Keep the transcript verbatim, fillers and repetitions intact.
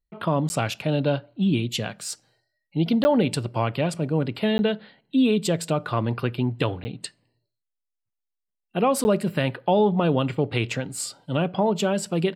com slash Canada E H X. And you can donate to the podcast by going to Canada E H X dot com and clicking Donate. I'd also like to thank all of my wonderful patrons, and I apologize if I get